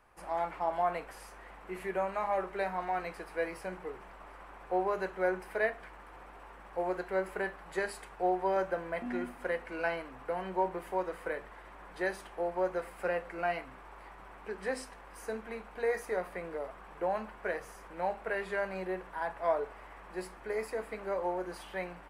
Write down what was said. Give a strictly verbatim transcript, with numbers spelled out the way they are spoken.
on harmonics. If you don't know how to play harmonics, it's very simple. Over the twelfth fret, over the twelfth fret, just over the metal fret line. Don't go before the fret, just over the fret line. Just simply place your finger. Don't press. No pressure needed at all. Just place your finger over the string